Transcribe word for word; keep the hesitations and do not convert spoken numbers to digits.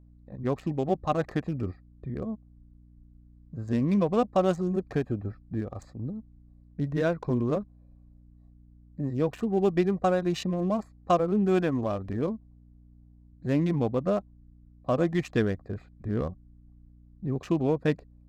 Yani yoksul baba para kötüdür diyor. Zengin baba da parasızlık kötüdür diyor aslında. Bir diğer konuda yoksul baba benim parayla işim olmaz, paranın da önemi var diyor. Zengin baba da para güç demektir diyor. Yoksul baba pek